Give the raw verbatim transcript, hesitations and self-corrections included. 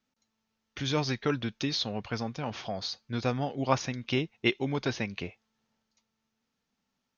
Plusieurs écoles de thé sont représentées en France, notamment Urasenke et Omotesenke.